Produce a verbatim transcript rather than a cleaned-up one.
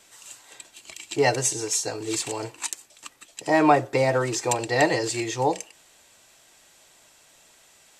Yeah, this is a seventies one. And my battery's going dead, as usual.